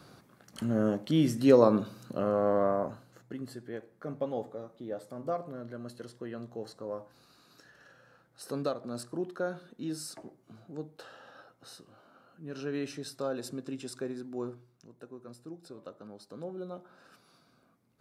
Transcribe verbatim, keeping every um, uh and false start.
Кий сделан, в принципе, компоновка кия стандартная для мастерской Янковского. Стандартная скрутка из вот нержавеющей стали с метрической резьбой. Вот такой конструкции, вот так оно установлено.